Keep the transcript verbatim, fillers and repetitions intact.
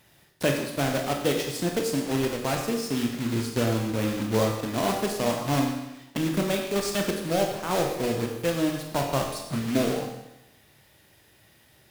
Total Expander updates your snippets on all your devices, so you can use them when you work in the office or at home, and you can make your snippets more powerful with fill-ins, pop-ups, and more.